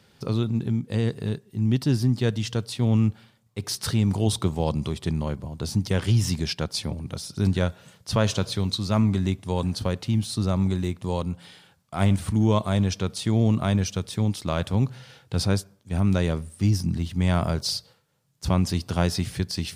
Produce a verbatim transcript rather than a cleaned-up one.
Also in, in, äh, in Mitte sind ja die Stationen extrem groß geworden durch den Neubau. Das sind ja riesige Stationen. Das sind ja zwei Stationen zusammengelegt worden, zwei Teams zusammengelegt worden. Ein Flur, eine Station, eine Stationsleitung. Das heißt, wir haben da ja wesentlich mehr als zwanzig, dreißig, vierzig